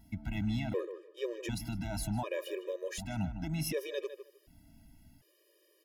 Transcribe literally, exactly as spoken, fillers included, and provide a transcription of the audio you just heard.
și premierul e un gest de asumare, afirmă Moșteanu. Demisia vine după